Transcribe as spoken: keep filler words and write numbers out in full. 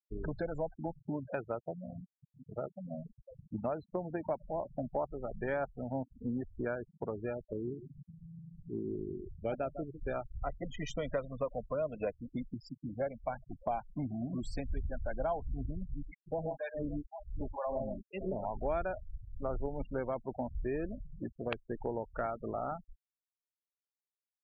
para o Teresópolis do Sul. Exatamente, exatamente. E nós estamos aí com, a, com portas abertas, nós vamos iniciar esse projeto aí e vai dar tudo certo. Aqueles que estão em casa nos acompanhando, Jack, e, e se quiserem participar uhum. dos cento e oitenta graus, uhum. como devem procurar o nome? Então, agora nós vamos levar para o conselho, isso vai ser colocado lá.